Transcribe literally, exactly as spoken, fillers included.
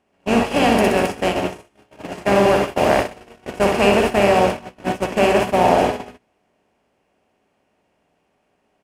You can do those things. You just got to work for it. It's okay to fail. It's okay to fall.